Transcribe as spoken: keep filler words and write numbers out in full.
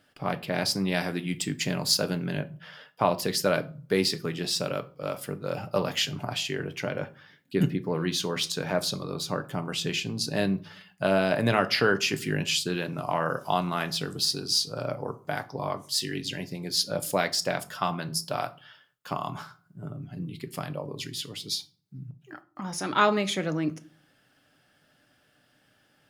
podcast. And yeah, I have the YouTube channel, Seven Minute Politics, that I basically just set up uh, for the election last year to try to give people a resource to have some of those hard conversations. And uh, and then our church, if you're interested in our online services uh, or backlog series or anything, is uh, flagstaff commons dot com. Um, and you can find all those resources. Awesome. I'll make sure to link